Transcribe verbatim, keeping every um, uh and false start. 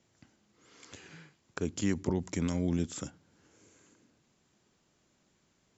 какие пробки на улице